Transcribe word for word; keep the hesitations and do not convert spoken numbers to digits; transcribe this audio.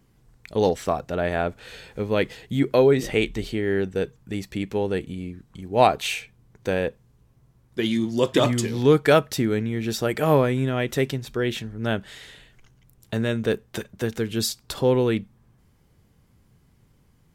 a little thought that I have of like, you always hate to hear that these people that you, you watch that that you looked up you to look up to, and you're just like, oh, you know, I take inspiration from them. And then that, that, that they're just totally